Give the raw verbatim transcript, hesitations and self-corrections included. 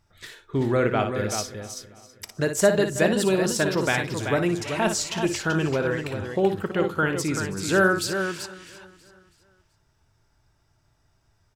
who wrote about, who wrote this, about this, that said that Venezuela's central bank is running tests to determine whether it can hold cryptocurrencies in reserves